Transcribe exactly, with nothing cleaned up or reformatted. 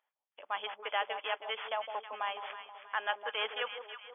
uma respirada, eu ia apreciar um pouco mais a natureza e eu